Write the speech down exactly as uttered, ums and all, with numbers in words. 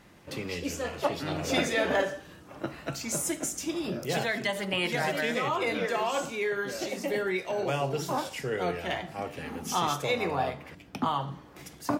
Teenager. She's, she's not. She's yeah, that's, she's sixteen. Yeah. She's our designated yeah, driver. Dog in dog years, she's very old. Well, this is true. Okay. Yeah. Okay, but she's uh, still anyway. Um, so